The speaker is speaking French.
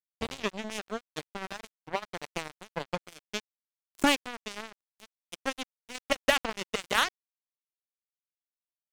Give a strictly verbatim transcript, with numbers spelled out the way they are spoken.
le numéro de sondage du Pouvoir de la Canada pour repêcher cinquante et un. Et ça, les dates, on était hier.